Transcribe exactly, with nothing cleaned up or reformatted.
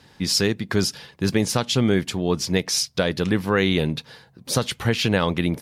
you see, because there's been such a move towards next day delivery and such pressure now on getting